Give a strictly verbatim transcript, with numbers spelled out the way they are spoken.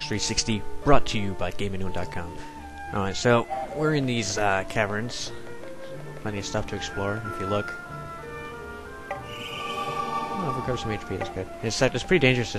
three sixty, brought to you by Gaming Noon dot com. Alright, so we're in these uh, caverns. Plenty of stuff to explore, if you look. Oh, I've recovered some H P, that's good. It's, it's pretty dangerous to